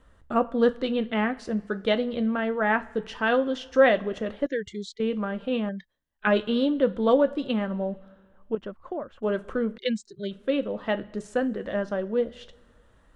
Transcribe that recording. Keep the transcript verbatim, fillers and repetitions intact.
uplifting an axe and forgetting in my wrath the childish dread which had hitherto stayed my hand, I aimed a blow at the animal, which of course would have proved instantly fatal had it descended as I wished.